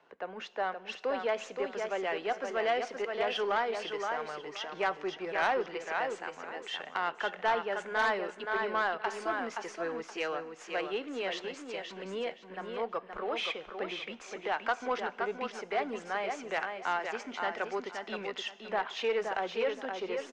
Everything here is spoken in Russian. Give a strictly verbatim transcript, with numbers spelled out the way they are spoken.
Потому что Потому что, что я себе что позволяю? Я, я позволяю я себе, позволяю я желаю себе самое лучшее. Я выбираю для себя самое лучшее. А когда я знаю и понимаю особенности своего тела, своей внешности, мне намного проще полюбить себя. Как можно полюбить себя, не зная себя? А здесь начинает работать имидж. Через одежду, через